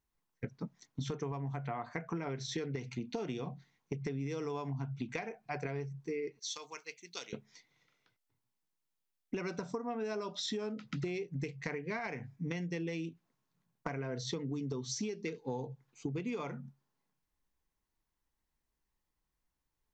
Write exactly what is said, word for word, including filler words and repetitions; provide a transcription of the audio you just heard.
¿cierto? Nosotros vamos a trabajar con la versión de escritorio. Este video lo vamos a explicar a través de software de escritorio. La plataforma me da la opción de descargar Mendeley para la versión Windows siete o superior.